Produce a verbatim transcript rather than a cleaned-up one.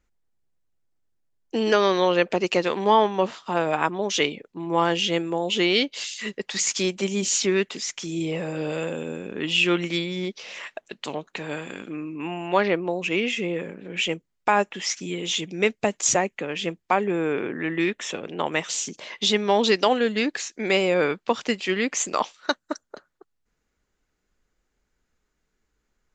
Non, non, non, j'aime pas les cadeaux. Moi, on m'offre euh, à manger. Moi, j'aime manger tout ce qui est délicieux, tout ce qui est euh, joli. Donc, euh, moi, j'aime manger. J'ai, euh, j'aime pas tout ce qui est. J'aime même pas de sac. euh, J'aime pas le, le luxe. Non, merci. J'aime manger dans le luxe, mais euh, porter du luxe, non.